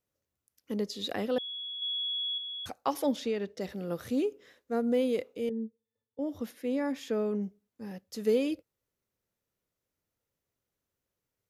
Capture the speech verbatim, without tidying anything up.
En dit is dus eigenlijk geavanceerde technologie, waarmee je in ongeveer zo'n uh, twee